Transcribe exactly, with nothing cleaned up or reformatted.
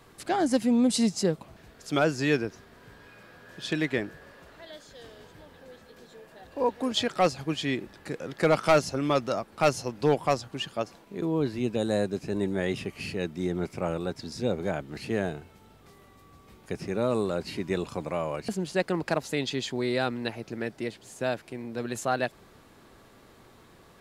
في كندا فين ما مشيتي تاكل تسمع الزيادات هادشي اللي كاين. علاش شنو الحوايج اللي كيجيو فارقين؟ كلشي قاصح، كلشي الكرا قاصح، الماء قاصح، الضوء قاصح، كلشي قاصح. ايوا زيد على هذا ثاني المعيشه كالشاديه ما تراغلات بزاف كاع، ماشي كثيره هادشي ديال الخضره وهادشي. الناس مشاكل مكرفسين شي شويه من ناحيه الماديات بزاف، كاين دابا لي صالير